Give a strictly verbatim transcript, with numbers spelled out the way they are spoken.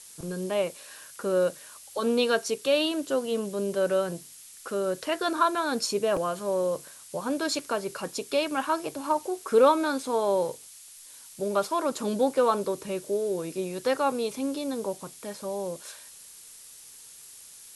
었는데 그 언니같이 게임 쪽인 분들은 그 퇴근하면은 집에 와서 뭐 한두 시까지 같이 게임을 하기도 하고 그러면서 뭔가 서로 정보 교환도 되고 이게 유대감이 생기는 것 같아서